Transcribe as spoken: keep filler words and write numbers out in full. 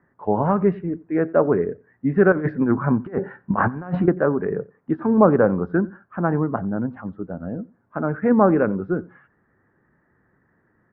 거하시겠다고 그래요. 이스라엘 백성들과 함께 만나시겠다고 그래요. 이 성막이라는 것은 하나님을 만나는 장소잖아요. 하나님 회막이라는 것은